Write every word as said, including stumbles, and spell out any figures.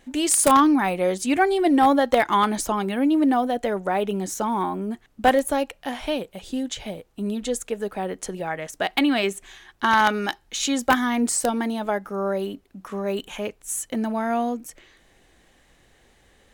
These songwriters, you don't even know that they're on a song. You don't even know that they're writing a song, but it's like a hit, a huge hit, and you just give the credit to the artist. But anyways, um, she's behind so many of our great, great hits in the world.